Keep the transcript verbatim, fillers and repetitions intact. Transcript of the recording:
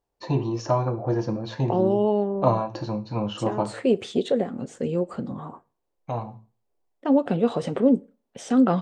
脆皮烧肉或者什么脆皮哦，啊、这种这种说加法。脆皮这两个字也有可能哈，嗯，但我感觉好像不用香港。